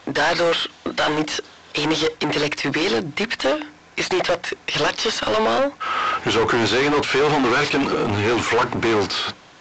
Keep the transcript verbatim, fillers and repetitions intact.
daardoor dan niet enige intellectuele diepte? Is niet wat gladjes allemaal? Je zou kunnen zeggen dat veel van de werken een heel vlak beeld